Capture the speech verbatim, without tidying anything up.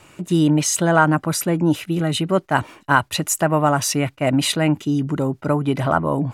Jí myslela na poslední chvíle života a představovala si, jaké myšlenky jí budou proudit hlavou.